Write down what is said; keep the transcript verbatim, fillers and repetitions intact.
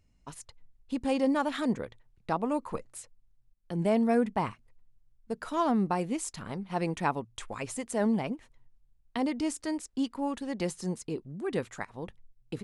He paid another hundred, double or quits, and then rode back, the column by this time having travelled twice its own length, and a distance equal to the distance it would have travelled if